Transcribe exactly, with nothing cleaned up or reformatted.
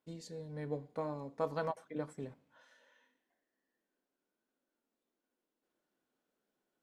Si, c'est- mais bon, pas, pas vraiment thriller thriller.